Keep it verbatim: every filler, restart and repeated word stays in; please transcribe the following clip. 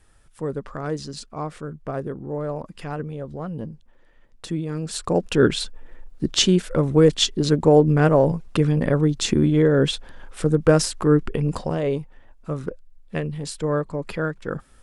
for the prizes offered by the Royal Academy of London to young sculptors, the chief of which is a gold medal given every two years for the best group in clay of an historical character.